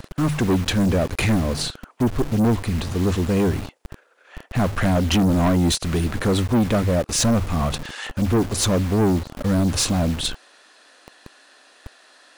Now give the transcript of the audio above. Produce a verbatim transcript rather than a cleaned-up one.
After we'd turned out the cows, we put the milk into the little dairy. How proud Jim and I used to be because we dug out the cellar part and built the sod wall around the slabs.